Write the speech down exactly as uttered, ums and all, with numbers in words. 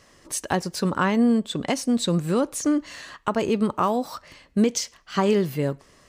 Also zum einen zum Essen, zum Würzen, aber eben auch mit Heilwirkung.